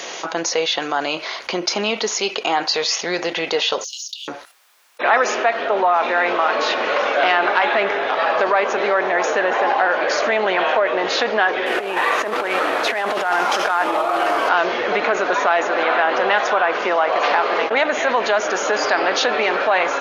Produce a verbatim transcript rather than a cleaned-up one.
compensation money continue to seek answers through the judicial system. I respect the law very much, and I think the rights of the ordinary citizen are extremely important and should not be simply trampled on and forgotten um, because of the size of the event, and that's what I feel like is happening. We have a civil justice system that should be in place.